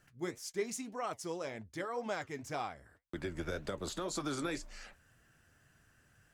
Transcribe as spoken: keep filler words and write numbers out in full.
with Stacey Brotzel and Daryl McIntyre. We did get that dump of snow, so there's a nice